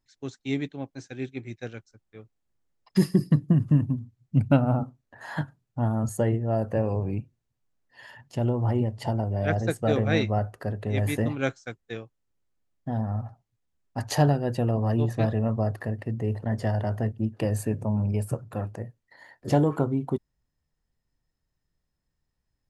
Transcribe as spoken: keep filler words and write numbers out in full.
Expose किए भी तुम अपने शरीर के भीतर रख सकते हो। हाँ। हाँ सही बात है वो भी। चलो भाई, अच्छा लगा रख यार इस सकते हो बारे में भाई, बात करके ये भी वैसे। तुम रख सकते हो। हाँ, अच्छा लगा। चलो भाई, तो इस फिर बारे में बात करके देखना चाह रहा था कि कैसे तुम ये सब करते। चलो कभी कुछ